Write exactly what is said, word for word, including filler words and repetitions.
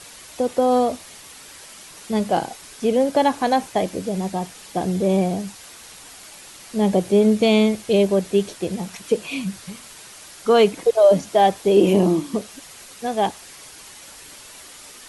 人と、なんか、自分から話すタイプじゃなかったんで、なんか全然英語できてなくて、すごい苦労したっていう。なんか、